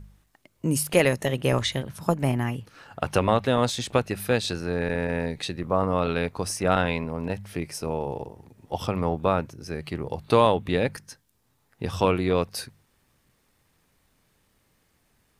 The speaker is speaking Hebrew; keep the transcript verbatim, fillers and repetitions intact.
נזכה ליותר רגעי אושר, לפחות בעיניי. את אמרת לי ממש משפט יפה, שזה כשדיברנו על כוס יין, או נטפליקס, או אוכל מעובד, זה כאילו אותו האובייקט יכול להיות